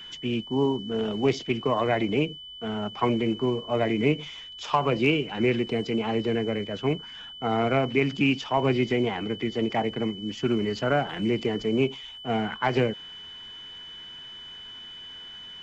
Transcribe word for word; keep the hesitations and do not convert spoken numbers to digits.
को वेस्टफिल्डको अगाडि नै फाउन्टेनको अगाडि नै छ बजे हामीहरूले त्यहाँ चाहिँ आयोजना गरेका छौँ र बेलुकी छ बजे चाहिँ हाम्रो त्यो चाहिँ कार्यक्रम सुरु हुनेछ र हामीले त्यहाँ चाहिँ आज